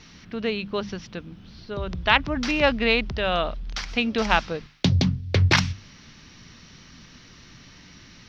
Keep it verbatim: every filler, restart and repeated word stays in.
to the ecosystem. So that would be a great uh, thing to happen.